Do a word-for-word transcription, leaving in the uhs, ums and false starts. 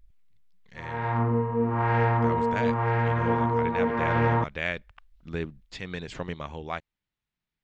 And that was that. You know, like, I didn't have a dad at all. My dad lived ten minutes from me my whole life.